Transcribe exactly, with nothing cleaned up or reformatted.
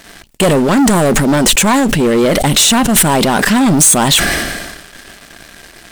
Get a one dollar per month trial period at shopify dot com slash